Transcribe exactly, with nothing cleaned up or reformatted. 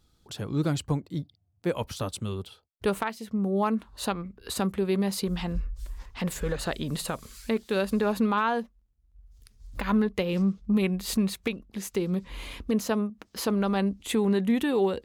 tager udgangspunkt i ved opstartsmødet. Det var faktisk moren, som, som blev ved med at sige, at han, han føler sig ensom. Ikke? Det var sådan, det var sådan en meget gammel dame med en sådan spinkel stemme, men som, som når man tunede lytteordet